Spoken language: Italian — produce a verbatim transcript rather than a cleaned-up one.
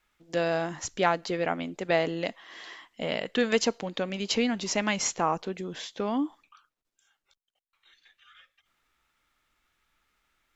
eh, spiagge veramente belle. Eh, tu invece appunto mi dicevi non ci sei mai stato, giusto?